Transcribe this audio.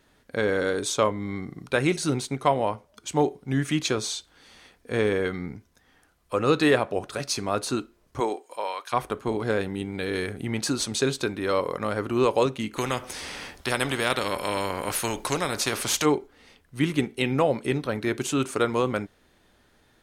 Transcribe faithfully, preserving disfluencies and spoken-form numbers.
øh, som der hele tiden sådan kommer små nye features. Øh, og noget af det, jeg har brugt rigtig meget tid på og kræfter på her i min, øh, i min tid som selvstændig, og når jeg har været ude og rådgive kunder, det har nemlig været at, at, at få kunderne til at forstå, hvilken enorm ændring det har betydet for den måde, man